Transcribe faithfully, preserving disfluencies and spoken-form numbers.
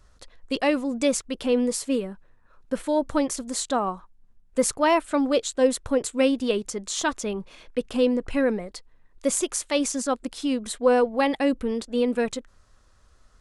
The oval disc became the sphere, the four points of the star. The square from which those points radiated, shutting, became the pyramid. The six faces of the cubes were, when opened, the inverted